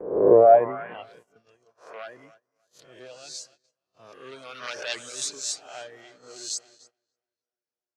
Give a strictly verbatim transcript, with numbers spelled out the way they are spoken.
Variety. Variety of A L S. Uh, early on in my diagnosis, I noticed